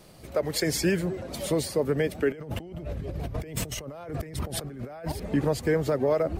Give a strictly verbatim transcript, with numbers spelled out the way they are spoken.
Está muito sensível, as pessoas obviamente perderam tudo, tem funcionário, tem responsabilidades e o que nós queremos agora